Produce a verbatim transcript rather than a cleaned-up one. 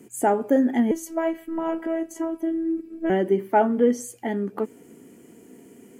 Southern and his wife Margaret Southern were the founders and